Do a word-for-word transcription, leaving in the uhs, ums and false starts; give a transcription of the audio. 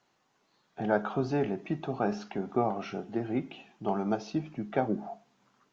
Elle a creusé les pittoresques gorges d'Éric dans le massif du Karoo.